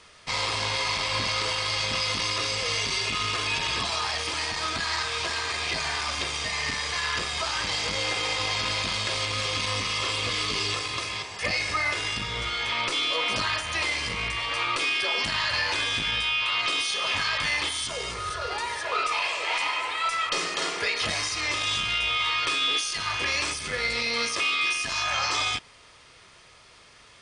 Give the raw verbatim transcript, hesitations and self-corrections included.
Shopping sprees, the sorrow.